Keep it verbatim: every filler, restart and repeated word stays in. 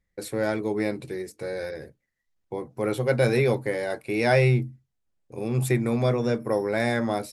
Eso es algo bien triste. Por, por eso que te digo que aquí hay un sinnúmero de problemas